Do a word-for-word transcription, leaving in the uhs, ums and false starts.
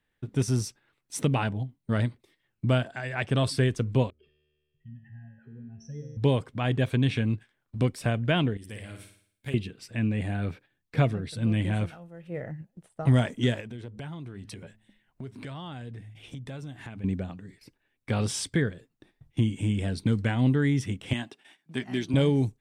that this is it's the Bible, right? But I, I could also say it's a book. When I say a book, by definition, books have boundaries. They have pages and they have covers the and they have over here. It's right. Yeah. There's a boundary to it. With God, he doesn't have any boundaries. God is spirit. He, he has no boundaries. He can't, there, there's no,